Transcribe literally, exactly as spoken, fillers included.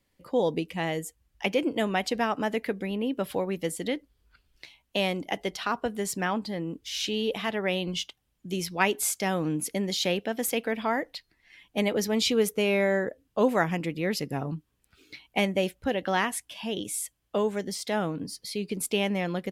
cool because I didn't know much about Mother Cabrini before we visited. And at the top of this mountain, she had arranged these white stones in the shape of a Sacred Heart. And it was when she was there over a hundred years ago. And they've put a glass case over the stones so you can stand there and look at